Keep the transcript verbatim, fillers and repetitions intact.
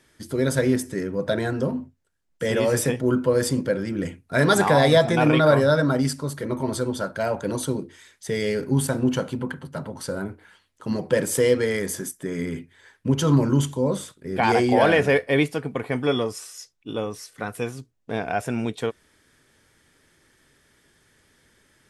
estuvieras ahí este, botaneando, Sí, pero sí, ese sí. pulpo es imperdible. Además de que de No, allá suena tienen una rico. variedad de mariscos que no conocemos acá o que no se, se usan mucho aquí porque pues tampoco se dan, como percebes, este, muchos moluscos. Eh, vi ahí Caracoles. a... He, he visto que, por ejemplo, los, los franceses eh, hacen mucho